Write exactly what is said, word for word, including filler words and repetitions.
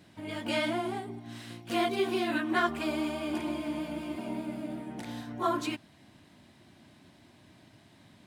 Again, can't you hear him knocking? Won't you?